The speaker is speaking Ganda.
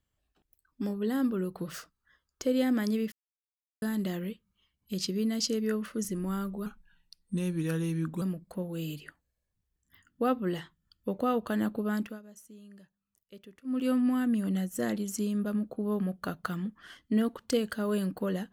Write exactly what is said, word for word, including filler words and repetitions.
Mu bulambulukufu teri amanyi bifo Buganda lwe ekibiina ky'ebyobufuzi mwagwa n'ebirala ebigwa mu kkowe eryo. Wabula okwawukana ku bantu abasinga, ettutumu ly'omwami ono azze alizimba mu kuba omukkakkamu n'okuteekawo enkola